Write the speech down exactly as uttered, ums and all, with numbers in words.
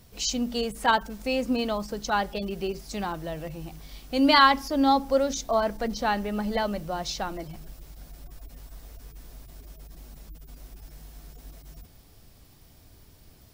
Election के सातवें phase में नौ सौ चार कैंडिडेट्स चुनाव लड़ रहे हैं। इनमें आठ सौ नौ पुरुष और पंचानवे महिला उम्मीदवार शामिल हैं।